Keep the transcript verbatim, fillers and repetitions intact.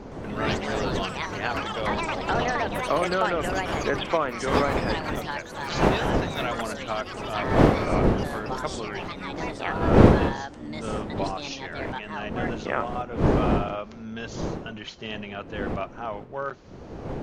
And Ryan realized we have to go. Oh, no, no. It's fine. Go right ahead. Okay. The other thing that I want to talk about for a couple of reasons is uh, the boss sharing. And I know there's a lot of uh, misunderstanding out there about how it works.